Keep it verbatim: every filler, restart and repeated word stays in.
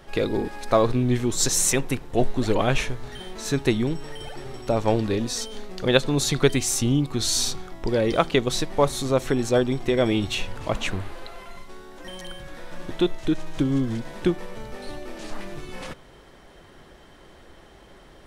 Que eu tava no nível sessenta e poucos, eu acho. sessenta e um. Tava um deles. Eu ainda tô nos cinquenta e cinco, por aí. Ok, você pode usar Felizardo inteiramente. Ótimo. Tu, tu, tu, tu.